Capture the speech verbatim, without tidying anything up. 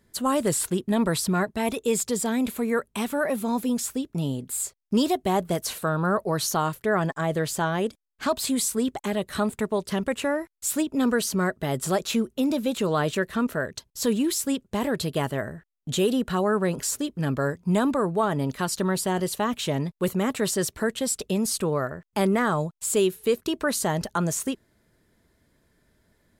That's why the Sleep Number Smart Bed is designed for your ever-evolving sleep needs. Need a bed that's firmer or softer on either side? Helps you sleep at a comfortable temperature? Sleep Number Smart Beds let you individualize your comfort, so you sleep better together. J D Power ranks Sleep Number number one in customer satisfaction with mattresses purchased in-store. And now, save fifty percent on the Sleep